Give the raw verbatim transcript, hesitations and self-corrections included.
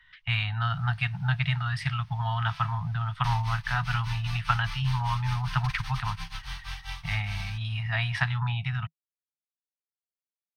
Eh, no, no, no queriendo decirlo como una forma, de una forma marcada, pero mi, mi fanatismo, a mí me gusta mucho Pokémon. Eh, y ahí salió mi título.